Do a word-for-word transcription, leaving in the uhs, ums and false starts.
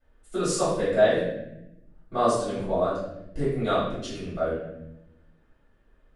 Philosophic, eh? Marsden inquired, picking up the chicken bone.